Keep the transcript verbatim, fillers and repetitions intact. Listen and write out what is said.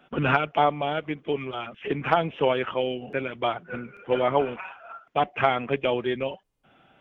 ปัญหาตามมาเป็นต้นว่าเส้นทางซอยเขาแต่ละบาทนั้นเพราะว่าเฮาตัดทางเขาเจ้าเด้เนาะ